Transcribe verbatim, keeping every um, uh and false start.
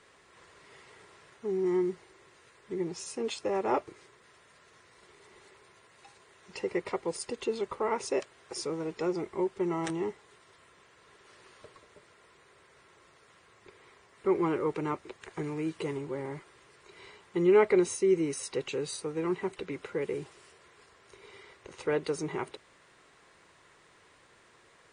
And you're going to cinch that up. Take a couple stitches across it so that it doesn't open on you. Don't want it to open up and leak anywhere. And you're not going to see these stitches, so they don't have to be pretty. The thread doesn't have to